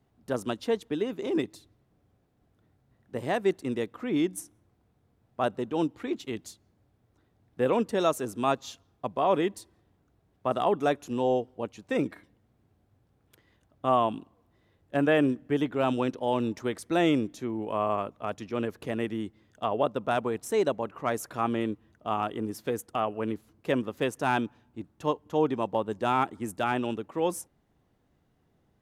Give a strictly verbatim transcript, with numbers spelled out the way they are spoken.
Does my church believe in it? They have it in their creeds, but they don't preach it. They don't tell us as much about it, but I would like to know what you think. Um, and then Billy Graham went on to explain to, uh, uh, to John F. Kennedy uh, what the Bible had said about Christ coming uh, in his first, uh, when he came the first time. He to told him about the di his dying on the cross.